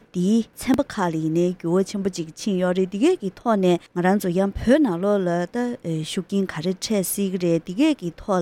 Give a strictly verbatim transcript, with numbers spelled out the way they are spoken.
디 쳔바칼리네 교어 쳔부직 친여리디게 기토네 나란조 양 표나로르다 슈긴 가르체 시그레 디게 기토